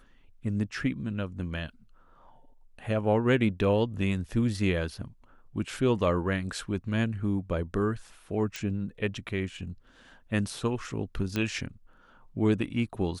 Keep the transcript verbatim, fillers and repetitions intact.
in the treatment of the men, have already dulled the enthusiasm which filled our ranks with men who, by birth, fortune, education, and social position, were the equals